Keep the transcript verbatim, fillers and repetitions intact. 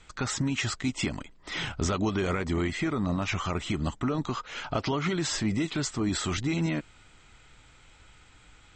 космической темой. За годы радиоэфира на наших архивных пленках отложились свидетельства и суждения